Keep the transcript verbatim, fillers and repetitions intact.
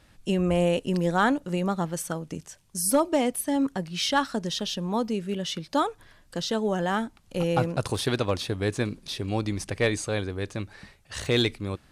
עם, עם איראן ועם ערב הסעודית. זו בעצם הגישה החדשה שמודי הביא לשלטון, כאשר הוא עלה... את, את חושבת אבל שבעצם שמודי מסתכל על ישראל, זה בעצם חלק מאוד